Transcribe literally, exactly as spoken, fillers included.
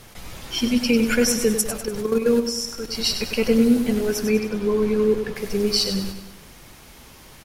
He became president of the Royal Scottish Academy and was made a Royal Academician.